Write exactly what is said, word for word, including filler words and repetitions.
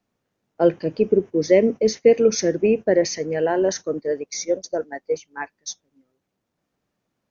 El que aquí proposem és fer-lo servir per assenyalar les contradiccions del mateix marc espanyol.